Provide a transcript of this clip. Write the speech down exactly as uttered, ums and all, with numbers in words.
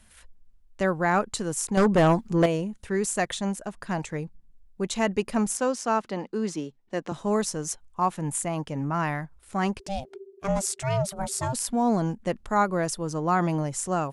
Their route to the snow belt lay through sections of country which had become so soft and oozy that the horses often sank in mire, flank deep, and the streams were so swollen that progress was alarmingly slow.